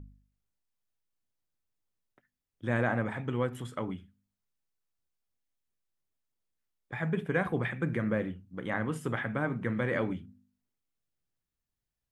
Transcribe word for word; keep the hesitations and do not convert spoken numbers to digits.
لا لا، انا بحب الوايت صوص قوي. بحب الفراخ وبحب الجمبري، ب- يعني بص بحبها بالجمبري قوي.